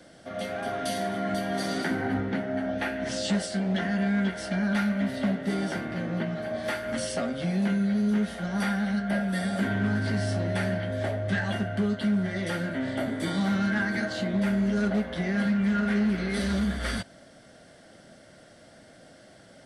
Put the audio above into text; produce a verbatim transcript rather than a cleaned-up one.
It's just a matter of time. A few days ago I saw you fly. Remember what you said about the book you read, the one I got you the beginning of the year.